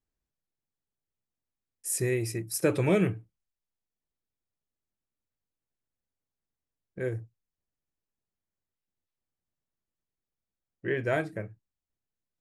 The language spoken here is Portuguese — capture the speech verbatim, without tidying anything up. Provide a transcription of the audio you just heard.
Sei, sei. Você tá tomando? É, verdade, cara.